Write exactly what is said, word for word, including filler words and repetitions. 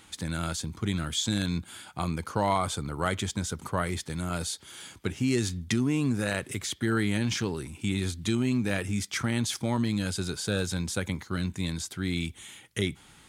in us and putting our sin on the cross and the righteousness of Christ in us. But he is doing that experientially. He is doing that. He's transforming us, as it says in Second Corinthians three eight.